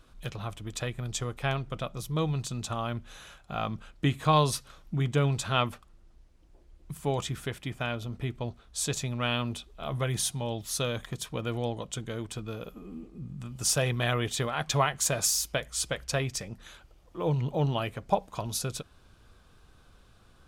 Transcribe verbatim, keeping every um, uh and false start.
it'll have to be taken into account. But at this moment in time, um, because we don't have forty, fifty thousand people sitting around a very small circuit where they've all got to go to the the, the same area to to access spec spectating, un, unlike a pop concert.